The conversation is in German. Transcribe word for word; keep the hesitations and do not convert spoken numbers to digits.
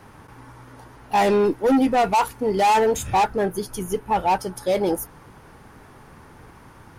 Beim unüberwachten Lernen spart man sich die separate Trainings-